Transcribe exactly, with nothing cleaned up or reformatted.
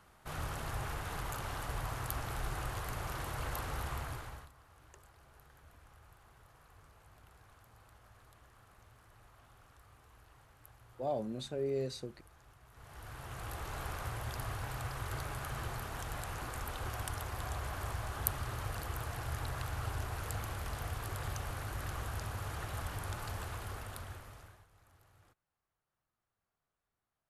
Wow, no sabía eso. que-